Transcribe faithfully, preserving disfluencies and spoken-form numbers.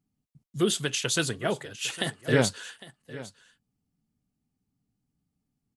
Vucevic just isn't Jokic. There's, yeah. there's,